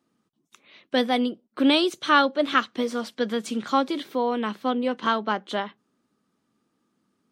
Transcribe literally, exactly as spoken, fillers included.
Byddai'n gwneud pawb yn hapus os byddai ti'n codi'r ffôn a ffonio pawb adre.